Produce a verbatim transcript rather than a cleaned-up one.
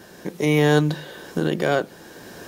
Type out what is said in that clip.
And then I got